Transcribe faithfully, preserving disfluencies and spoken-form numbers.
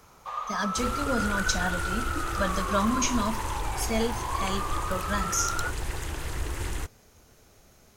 The objective was not charity, but the promotion of self-help programs.